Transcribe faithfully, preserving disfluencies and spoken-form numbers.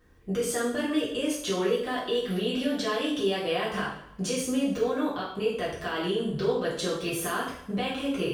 दिसंबर में इस जोड़े का एक वीडियो जारी किया गया था, जिसमें दोनों अपने तत्कालीन दो बच्चों के साथ बैठे थे।